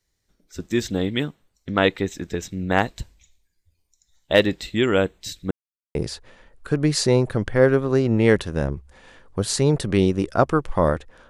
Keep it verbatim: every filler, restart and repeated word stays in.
So this name here, in my case it is Matt, added here at could be seen comparatively near to them, which seemed to be the upper part